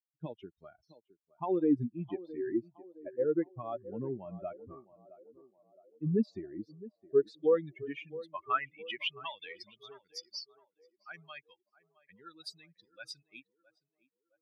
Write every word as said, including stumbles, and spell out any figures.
Culture Class, Holidays in Egypt series at Arabic Pod one oh one dot com. In this series, we're exploring the traditions behind Egyptian holidays and observances. I'm Michael, and you're listening to Lesson eight.